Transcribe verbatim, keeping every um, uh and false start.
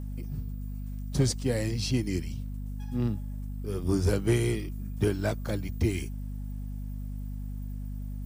tout ce qui est ingénierie. Mm. Vous avez de la qualité